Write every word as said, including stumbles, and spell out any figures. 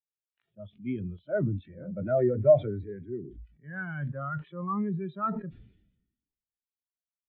Just me and the servants here. But now your daughter's here, too. Yeah, Doc, so long as this octopus...